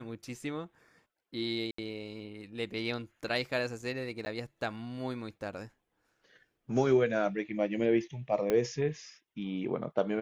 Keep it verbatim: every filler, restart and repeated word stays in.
muchísimo. Y le pegué un tryhard a esa serie de que la vi hasta muy, muy tarde. Muy buena Breaking Bad. Yo me la he visto un par de veces y bueno, también